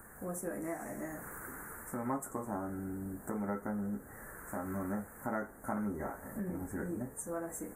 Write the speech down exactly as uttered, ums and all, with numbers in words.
面白いねあれね。そのマツコさんと村上さんのね腹絡みが面白いね、うん、いい素晴らしい。